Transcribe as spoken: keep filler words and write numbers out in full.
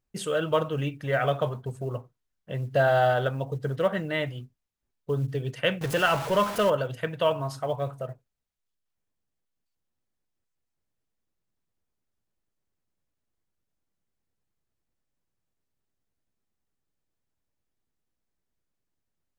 سؤال برضو ليك ليه علاقة بالطفولة. انت لما كنت بتروح النادي كنت بتحب تلعب كورة اكتر ولا بتحب تقعد مع اصحابك اكتر؟